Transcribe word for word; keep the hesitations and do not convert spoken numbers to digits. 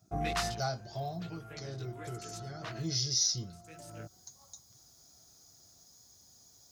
d'apprendre qu'elle te tient rigissime.